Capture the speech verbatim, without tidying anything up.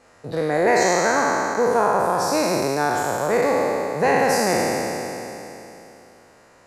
Τριμελές που θα αποφασίζει να σου το πει, δεν θα σημαίνει.